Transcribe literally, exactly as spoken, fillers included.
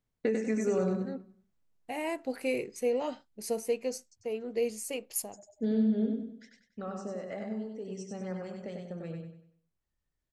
Pesquisou, né? É, porque, sei lá, eu só sei que eu tenho desde sempre, sabe? Uhum. Nossa, é ruim ter isso, né? Minha mãe tem também.